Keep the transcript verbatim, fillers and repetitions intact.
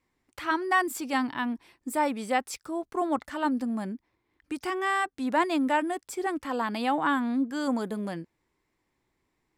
थाम दान सिगां आं जाय बिजाथिखौ प्रम'ट खालामदोंमोन, बिथाङा बिबान एंगारनो थिरांथा लानायाव आं गोमोदोंमोन।